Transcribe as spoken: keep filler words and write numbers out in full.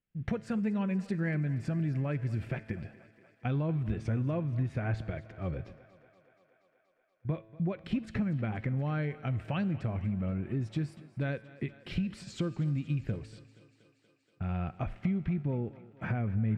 put something on Instagram and somebody's life is affected. I love this. I love this aspect of it. But what keeps coming back, and why I'm finally talking about it, is just that it keeps circling the ethos. Uh, a few people have made